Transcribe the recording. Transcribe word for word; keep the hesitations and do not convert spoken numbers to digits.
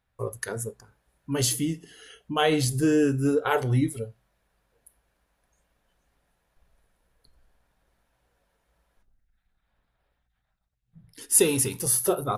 fora de casa, pá. Mais, fi, mais de, de ar livre. Sim, sim. Então, se tra- não,